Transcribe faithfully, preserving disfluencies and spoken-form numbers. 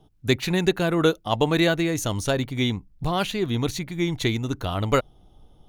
ദക്ഷിണേന്ത്യക്കാരോട് അപമര്യാദയായി സംസാരിക്കുകയും ഭാഷയെ വിമർശിക്കുകയും ചെയ്യുന്നത് കാണുമ്പഴാ